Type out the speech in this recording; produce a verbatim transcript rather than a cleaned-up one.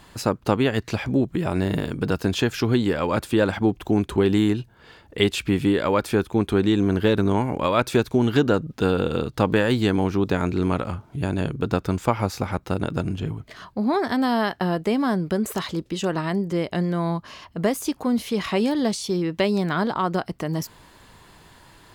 حسب طبيعة الحبوب يعني بدها تنشاف شو هي. أوقات فيها الحبوب تكون تواليل إتش بي في، أوقات فيها تكون تواليل من غير نوع، وأوقات فيها تكون غدد طبيعية موجودة عند المرأة، يعني بدها تنفحص لحتى نقدر نجاوب. وهون أنا دايما بنصح اللي بيجوا لعندي أنه بس يكون في حيلا شيء يبين على الأعضاء التناسلية